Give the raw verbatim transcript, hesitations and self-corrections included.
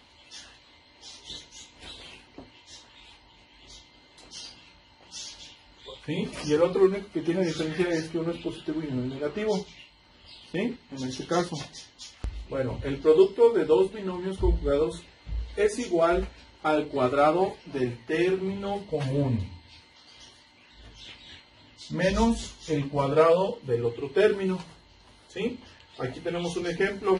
¿Sí? Y el otro único que tiene diferencia es que uno es positivo y uno es negativo. ¿Sí? En este caso. Bueno, el producto de dos binomios conjugados es igual al cuadrado del término común menos el cuadrado del otro término. ¿Sí? Aquí tenemos un ejemplo.